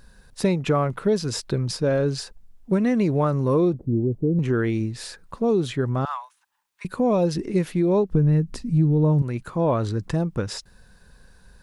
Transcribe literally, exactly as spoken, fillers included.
Saint John Chrysostom says, "When any one loads you with injuries, close your mouth, because if you open it, you will only cause a tempest."